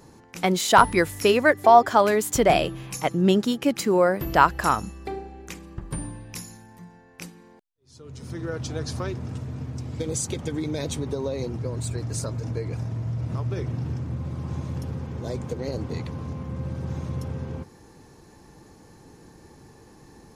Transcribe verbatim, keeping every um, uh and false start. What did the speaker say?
And shop your favorite fall colors today at minky couture dot com. So did you figure out your next fight? I'm gonna skip the rematch with delay and going straight to something bigger. How big? Like the Rand big.